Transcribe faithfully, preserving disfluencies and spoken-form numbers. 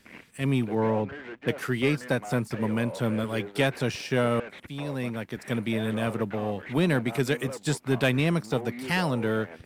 Emmy world that creates that sense of momentum that like gets a show feeling like it's going to be an inevitable winner because it's just the dynamics of the calendar